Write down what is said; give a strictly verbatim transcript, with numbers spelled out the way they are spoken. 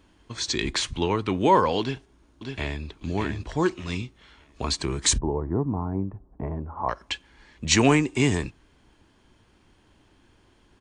wants to explore the world, and more importantly, wants to explore your mind and heart. Join in